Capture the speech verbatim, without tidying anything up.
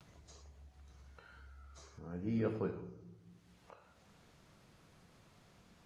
عادي يا خويا.